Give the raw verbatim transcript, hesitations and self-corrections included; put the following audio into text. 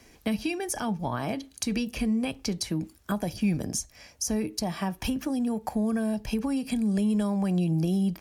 Now, humans are wired to be connected to other humans. So to have people in your corner, people you can lean on when you need